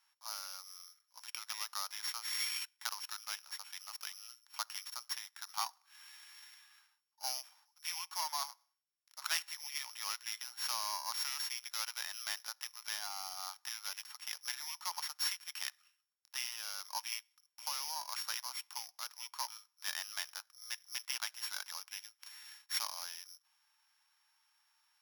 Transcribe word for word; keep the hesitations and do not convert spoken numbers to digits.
øhm, og hvis du ikke allerede gør det, så kan du skynde dig ind og så finde os derinde fra Kingston til København. Og vi udkommer rigtig ujævnt i øjeblikket, så at sidde og sige, at vi gør det hver anden mandag, det vil være, det vil være lidt forkert. Men vi udkommer så tit vi kan, det, øh, og vi prøver at stræbe os på at udkomme hver anden mandag, men, men det er rigtig svært i øjeblikket. Så øh,